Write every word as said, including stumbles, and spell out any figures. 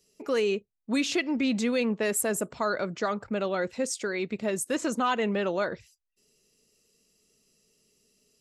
Frankly, we shouldn't be doing this as a part of Drunk Middle-earth history because this is not in Middle-earth.